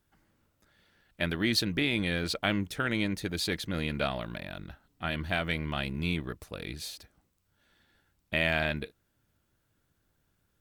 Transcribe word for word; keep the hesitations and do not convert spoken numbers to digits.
And the reason being is I'm turning into the six million dollar man. I'm having my knee replaced. And